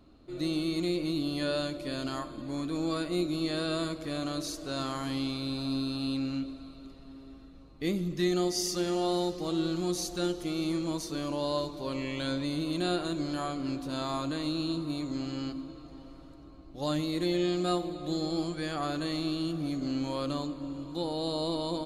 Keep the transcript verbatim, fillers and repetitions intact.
الدين إياك نعبد وإياك نستعين اهدنا الصراط المستقيم صراط الذين أنعمت عليهم غير المغضوب عليهم ولا الضالين.